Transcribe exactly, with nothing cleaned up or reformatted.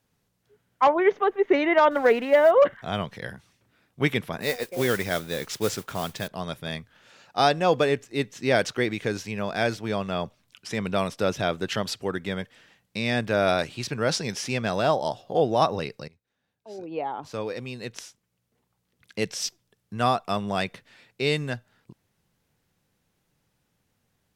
Are we supposed to be saying it on the radio? I don't care. We can find it. Okay. We already have the explicit content on the thing. Uh, no, but it's it's yeah, it's great because you know, as we all know, Sam Adonis does have the Trump supporter gimmick, and uh, he's been wrestling in C M L L a whole lot lately. Oh yeah. So I mean, it's it's not unlike in